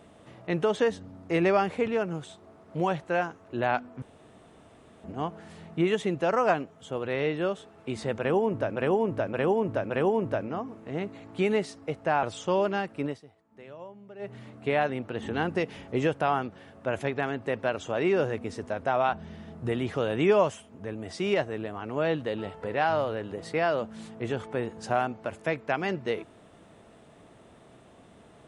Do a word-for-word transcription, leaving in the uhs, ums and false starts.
Entonces, el Evangelio nos muestra la... ¿no? Y ellos se interrogan sobre ellos y se preguntan, preguntan, preguntan, preguntan, ¿no? ¿Eh? ¿Quién es esta persona? ¿Quién es este hombre? ¿Qué era de impresionante? Ellos estaban perfectamente persuadidos de que se trataba del Hijo de Dios, del Mesías, del Emanuel, del esperado, del deseado. Ellos pensaban perfectamente.